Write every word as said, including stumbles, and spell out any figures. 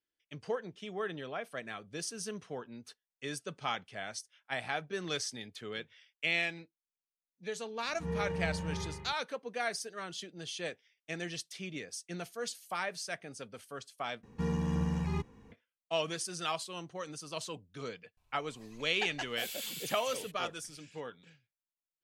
Important keyword in your life right now. This is important is the podcast. I have been listening to it. And there's a lot of podcasts where it's just ah, a couple guys sitting around shooting the shit. And they're just tedious. In the first five seconds of the first five... Oh, this isn't also important. This is also good. I was way into it. Tell us so about important. This is important.